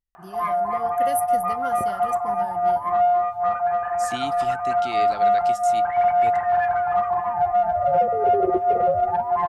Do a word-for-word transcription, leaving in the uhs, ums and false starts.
¿No crees que es demasiada responsabilidad? Sí, fíjate que la verdad que sí. Fíjate.